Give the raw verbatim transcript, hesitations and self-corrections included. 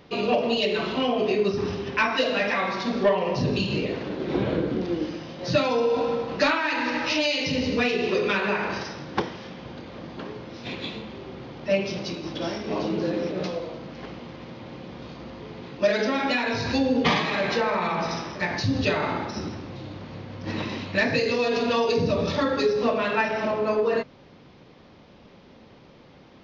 It want me in the home, it was, I felt like I was too grown to be there. So God had his way with my life. Thank you, Jesus. When I dropped out of school, I got a job. I got two jobs. And I said, Lord, you know, it's a purpose for my life. I don't know what it is.